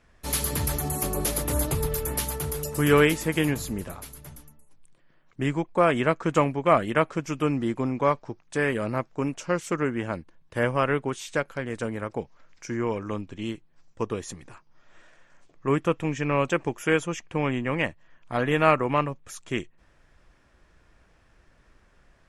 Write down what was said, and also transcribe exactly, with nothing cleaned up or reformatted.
브이오에이 세계뉴스입니다. 미국과 이라크 정부가 이라크 주둔 미군과 국제연합군 철수를 위한 대화를 곧 시작할 예정이라고 주요 언론들이 보도했습니다. 로이터 통신은 어제 복수의 소식통을 인용해 알리나 로마노프스키